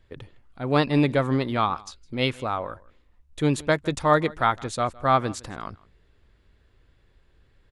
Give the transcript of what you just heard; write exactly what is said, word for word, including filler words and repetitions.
I went in the government yacht, Mayflower, to inspect the target practice off Provincetown.